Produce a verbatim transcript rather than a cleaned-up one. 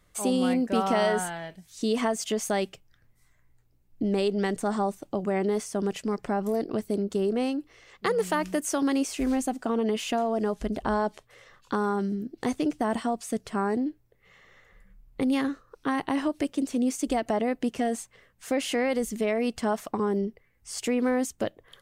scene oh because he has just like made mental health awareness so much more prevalent within gaming. And mm. the fact that so many streamers have gone on his show and opened up, um, I think that helps a ton. And yeah, I, I hope it continues to get better because for sure it is very tough on streamers, but